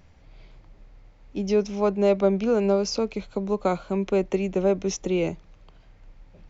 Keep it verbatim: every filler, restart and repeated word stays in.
идет водная бомбила на высоких каблуках эм пэ три давай быстрее